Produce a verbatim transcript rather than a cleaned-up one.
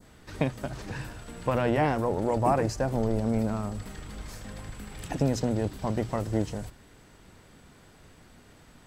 But uh, yeah, ro robotics definitely. I mean, uh, I think it's going to be a big part of the future.